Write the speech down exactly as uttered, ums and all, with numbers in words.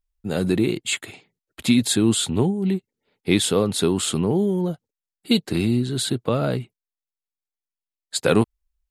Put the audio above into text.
над речкой. Птицы уснули, и солнце уснуло, и ты засыпай. Старуха